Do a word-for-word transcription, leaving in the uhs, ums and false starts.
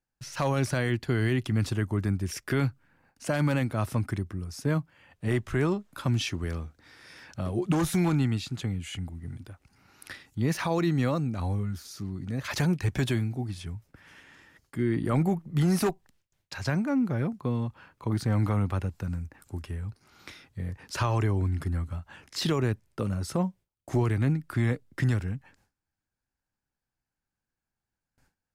사월 사일 토요일 김현철의 골든디스크 사이먼 앤 가펑클이 불렀어요. April Come She Will. 아, 노승호 님이 신청해 주신 곡입니다. 이게 사월이면 나올 수 있는 가장 대표적인 곡이죠. 그 영국 민속 자장가인가요? 그, 거기서 영감을 받았다는 곡이에요. 예, 사월에 온 그녀가 칠월에 떠나서 구월에는 그, 그녀를